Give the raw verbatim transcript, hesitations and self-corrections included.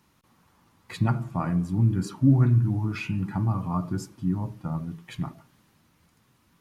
Knapp war ein Sohn des Hohenlohischen Kammerrates Georg David Knapp.